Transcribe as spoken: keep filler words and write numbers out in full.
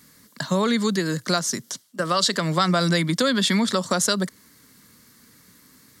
הוליוודית קלאסית. דבר שכמובן בא לידי ביטוי בשימוש לאורך הסרט